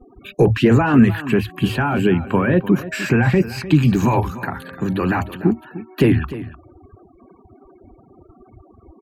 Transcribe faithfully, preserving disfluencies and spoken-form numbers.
opiewanych przez pisarzy i poetów w szlacheckich dworkach, w dodatku tylu.